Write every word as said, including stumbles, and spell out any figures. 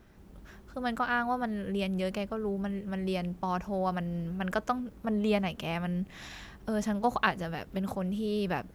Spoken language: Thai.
คือมันก็อ้างว่ามันเรียนเยอะแกก็รู้มันมันเรียนปอโทมันมันก็ต้องมันเรียนไหนแกมันเออฉันก็อาจจะแบบเป็นคนที่แบบ